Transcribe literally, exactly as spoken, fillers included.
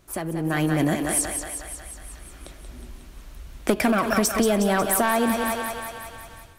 Seven to nine minutes. They come out crispy on the outside,